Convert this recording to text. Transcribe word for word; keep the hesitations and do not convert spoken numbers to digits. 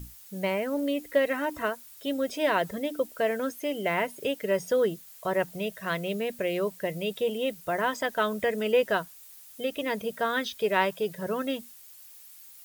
मैं उम्मीद कर रहा था कि मुझे आधुनिक उपकरणों से लैस एक रसोई और अपने खाने में प्रयोग करने के लिए बड़ा सा काउंटर मिलेगा, लेकिन अधिकांश किराए के घरों ने